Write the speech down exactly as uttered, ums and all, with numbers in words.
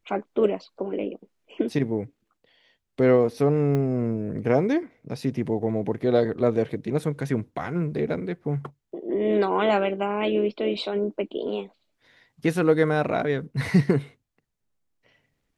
facturas, como le digo. Sí, pues. Pero son grandes, así tipo como porque la- las de Argentina son casi un pan de grandes, pues. No, la verdad, yo he visto y son pequeñas. Y eso es lo que me da rabia.